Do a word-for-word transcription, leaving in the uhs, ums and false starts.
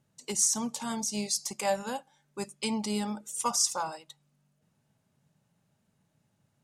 is sometimes used together with indium phosphide.